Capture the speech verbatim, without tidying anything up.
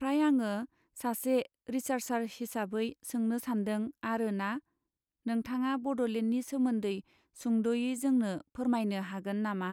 फ्राय आङो सासे रिसार्चार हिसाबै सोंनो सान्दों आरो ना, नोंथाङा बड'लेण्डनि सोमोन्दै सुंद'यै जोंनो फोरमायनो हागोन नामा?